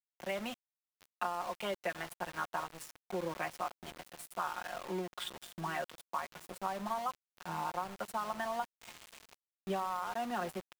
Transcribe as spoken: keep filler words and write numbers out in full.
Remi uh, on keittiömestarina tällaisessa Kuru Resort -nimisessä luksusmajoituspaikassa Saimaalla, uh, Rantasalmella. Ja Remi oli sitten